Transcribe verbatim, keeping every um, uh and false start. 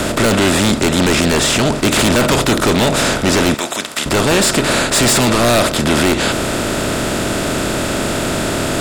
plein de vie et d'imagination, écrit n'importe comment, mais avec beaucoup de pittoresque. C'est Sandrard qui devait